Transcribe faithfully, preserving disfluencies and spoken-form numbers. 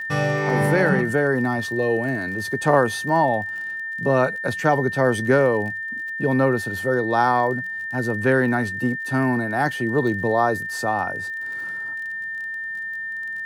a very, very nice low end. This guitar is small, but as travel guitars go, you'll notice that it's very loud, has a very nice deep tone, and actually really belies its size.